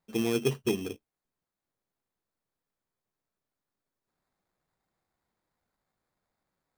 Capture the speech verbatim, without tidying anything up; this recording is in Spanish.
como de costumbre.